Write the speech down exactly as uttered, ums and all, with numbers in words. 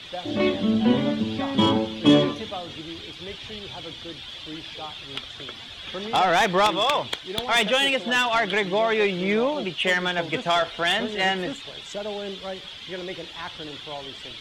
best shot. So the tip I would give you is make sure you have a good pre-shot routine. Me, all right, bravo. You don't all right, joining us now are Gregorio Yu, the chairman of Guitar Friends, and settle in. Right, you're gonna make an acronym for all these things.